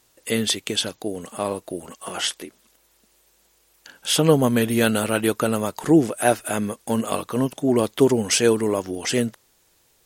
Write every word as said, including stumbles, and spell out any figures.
ensi kesäkuun alkuun asti. Sanomamedian radiokanava Groove F M on alkanut kuulua Turun seudulla vuosien